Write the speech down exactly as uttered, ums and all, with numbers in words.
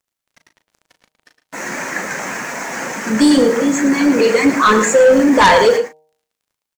The Englishman didn't answer him directly.